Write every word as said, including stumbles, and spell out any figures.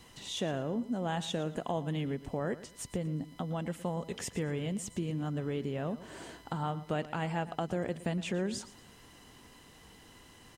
show, the last show of the Albany Report. It's been a wonderful experience being on the radio, uh, but I have other adventures